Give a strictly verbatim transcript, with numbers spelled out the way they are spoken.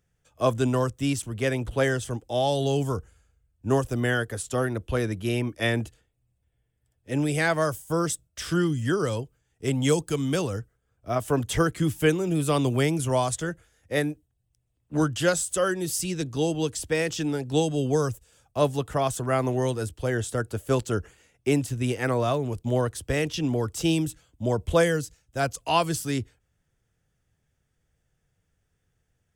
of the Northeast. We're getting players from all over North America starting to play the game. And and we have our first true Euro in Joakim Miller uh, from Turku, Finland, who's on the Wings roster. And we're just starting to see the global expansion, the global worth of lacrosse around the world as players start to filter into the N L L. And with more expansion, more teams, more players, that's obviously